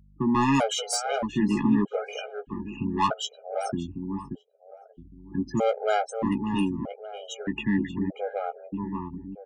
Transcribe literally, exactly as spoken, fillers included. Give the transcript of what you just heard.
For my ashes enter the underbelly and watch them with it, until at last my king returns to my beloved.